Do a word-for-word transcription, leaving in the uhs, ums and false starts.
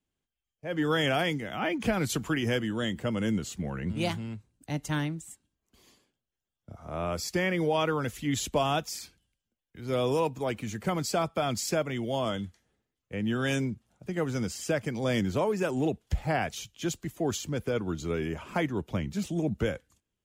Heavy rain. I, I encountered some pretty heavy rain coming in this morning. Yeah, mm-hmm. at times. Uh, standing water in a few spots. It was a little like as you're coming southbound seventy-one and you're in, I think I was in the second lane. There's always that little patch just before Smith Edwards, a hydroplane, just a little bit.